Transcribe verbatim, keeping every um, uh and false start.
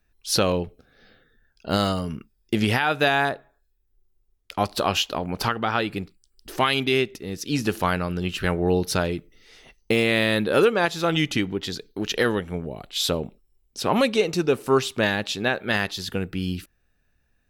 So um, if you have that, I'll, I'll, I'm going to talk about how you can find it. And it's easy to find on the New Japan World site. And other matches on YouTube, which is which everyone can watch. So, so I'm going to get into the first match. And that match is going to be